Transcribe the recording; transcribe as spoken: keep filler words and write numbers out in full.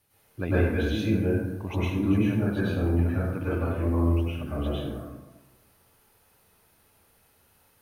La inversible constitueix una peça única del patrimoni musical nacional.